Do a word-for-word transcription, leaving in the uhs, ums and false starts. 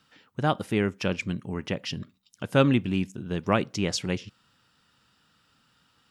without the fear of judgment or rejection. I firmly believe that the right D S relationship